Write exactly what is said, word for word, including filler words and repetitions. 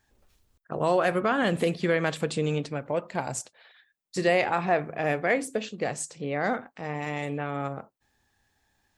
Hello, everyone, and thank you very much for tuning into my podcast. Today, I have a very special guest here, and uh,